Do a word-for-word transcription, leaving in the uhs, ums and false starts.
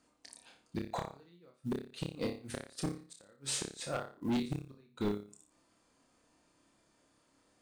The quality of banking and investment services are reasonably good.